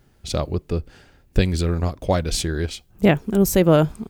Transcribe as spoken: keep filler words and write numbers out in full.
out with the things that are not quite as serious. Yeah, it'll save a